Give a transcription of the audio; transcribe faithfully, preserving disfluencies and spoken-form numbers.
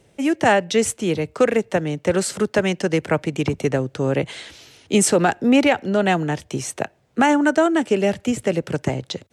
Aiuta a gestire correttamente lo sfruttamento dei propri diritti d'autore. Insomma, Miriam non è un'artista, ma è una donna che le artiste le protegge.